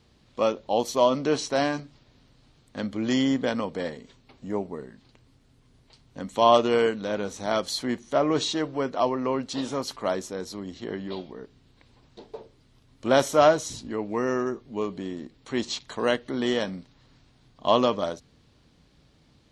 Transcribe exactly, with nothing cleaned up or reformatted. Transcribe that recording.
but also understand and believe and obey your word. And Father, let us have sweet fellowship with our Lord Jesus Christ as we hear your word. Bless us. Your word will be preached correctly, and all of us